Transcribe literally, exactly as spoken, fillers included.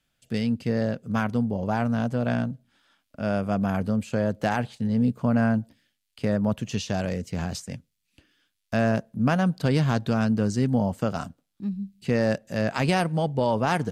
به اینکه مردم باور ندارن و مردم شاید درک نمی کنن که ما تو چه شرایطی هستیم. منم تا یه حد و اندازه موافقم که اگر ما باور